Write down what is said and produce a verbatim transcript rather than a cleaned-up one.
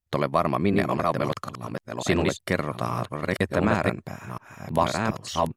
ole varma minne on pelotkalla. Sinulle kerrotaan, että määränpää vastaus